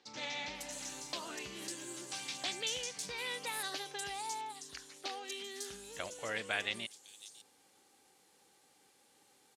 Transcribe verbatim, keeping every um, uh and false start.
Don't worry about any